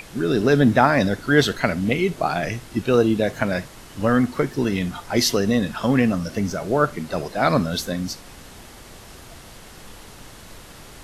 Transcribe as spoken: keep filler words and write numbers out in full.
really live and die, and their careers are kind of made by the ability to kind of learn quickly and isolate in and hone in on the things that work and double down on those things.